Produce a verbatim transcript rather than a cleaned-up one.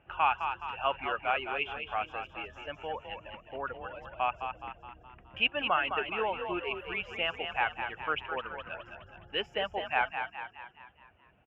costs to help your evaluation process be as simple and affordable as possible. Keep in mind that we will include a free sample pack with your first order with us. This sample pack